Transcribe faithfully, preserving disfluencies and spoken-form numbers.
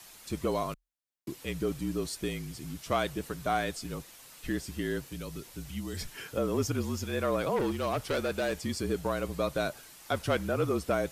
to go out and go do those things, and you've tried different diets, you know, curious to hear if, you know, the, the viewers, uh, the listeners listening in are like, oh, you know, I've tried that diet too, so hit Brian up about that. I've tried none of those diets